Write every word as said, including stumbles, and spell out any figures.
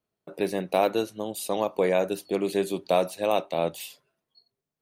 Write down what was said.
apresentadas não são apoiadas pelos resultados relatados.